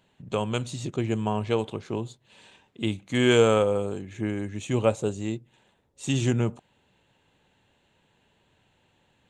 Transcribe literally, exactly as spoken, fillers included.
Donc, même si c'est que je mangeais autre chose et que euh, je, je suis rassasié, si je ne